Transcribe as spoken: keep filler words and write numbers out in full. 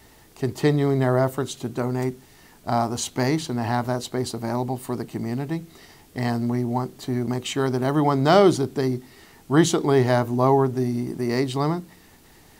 continuing their efforts to donate uh, the space and to have that space available for the community. And we want to make sure that everyone knows that they recently have lowered the, the age limit.